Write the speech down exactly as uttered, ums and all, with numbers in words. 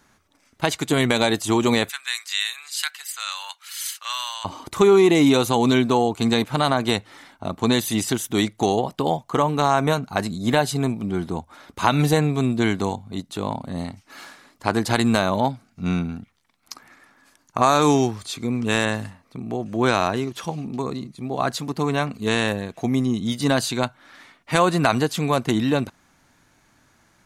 팔십구 점 일 메가헤르츠 조종의 에프엠 대행진 시작했어요. 어, 토요일에 이어서 오늘도 굉장히 편안하게 보낼 수 있을 수도 있고 또 그런가 하면 아직 일하시는 분들도 밤샌 분들도 있죠. 예. 다들 잘 있나요? 음. 아유, 지금, 예. 뭐, 뭐야. 이거 처음, 뭐, 뭐, 아침부터 그냥, 예. 고민이 이진아 씨가 헤어진 남자친구한테 일 년